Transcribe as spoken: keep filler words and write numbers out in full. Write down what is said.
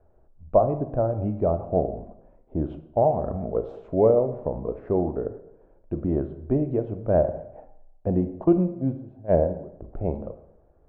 By the time he got home, his arm was swelled from the shoulder to be as big as a bag, and he couldn't use his hand with the pain of it.